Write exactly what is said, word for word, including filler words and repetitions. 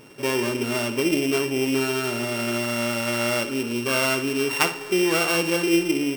وما بينهما إلا بالحق وأجل